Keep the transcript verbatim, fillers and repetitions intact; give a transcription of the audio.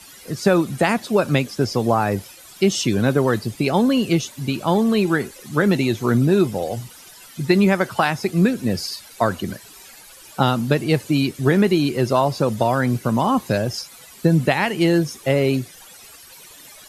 So that's what makes this a live issue. In other words, if the only ish, the only re- remedy is removal, then you have a classic mootness argument. Um, but if the remedy is also barring from office, then that is a